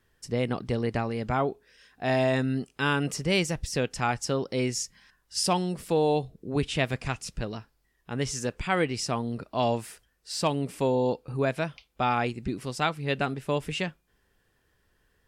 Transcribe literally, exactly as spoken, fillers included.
today, not dilly-dally about. Um, and today's episode title is Song for Whichever Caterpillar. And this is a parody song of Song for Whoever by The Beautiful South. You heard that before, Fisher?